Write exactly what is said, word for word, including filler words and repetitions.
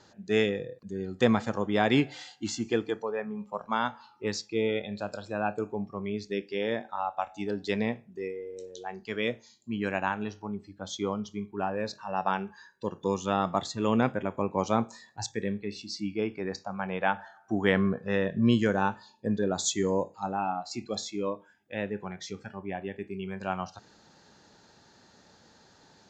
de, del tema ferroviari, i sí que el que podem informar és que ens ha traslladat el compromís de que a partir del gener de l'any que ve milloraran les bonificacions vinculades a l'avant Tortosa-Barcelona, per la qual cosa esperem que així sigui i que d'esta manera puguem eh, millorar en relació a la situació eh, de connexió ferroviària que tenim entre la nostra